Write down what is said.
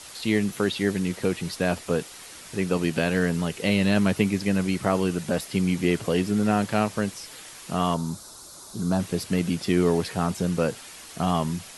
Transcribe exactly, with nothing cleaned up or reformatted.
year, first year of a new coaching staff, but I think they'll be better. And like A and M, I think is going to be probably the best team U V A plays in the non-conference. Um, Memphis maybe too, or Wisconsin, but um,